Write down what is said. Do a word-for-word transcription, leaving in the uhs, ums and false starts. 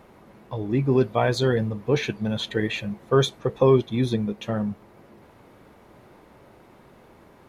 A legal advisor in the Bush administration first proposed using the term.